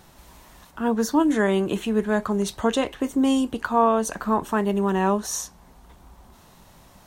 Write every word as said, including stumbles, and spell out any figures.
I was wondering if you would work on this project with me because I can't find anyone else.